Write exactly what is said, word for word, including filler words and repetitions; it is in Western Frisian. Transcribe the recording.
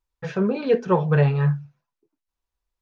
famylje trochbringe.